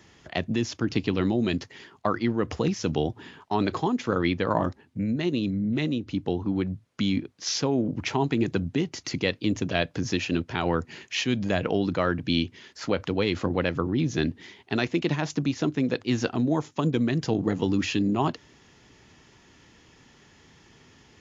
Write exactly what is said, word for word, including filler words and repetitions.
at this particular moment are irreplaceable. On the contrary, there are many, many people who would be so chomping at the bit to get into that position of power should that old guard be swept away for whatever reason. And I think it has to be something that is a more fundamental revolution, not